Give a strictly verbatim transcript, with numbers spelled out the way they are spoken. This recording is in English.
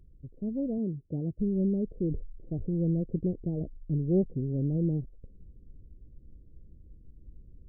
They travelled on, galloping when they could, trotting when they could not gallop, and walking when they must.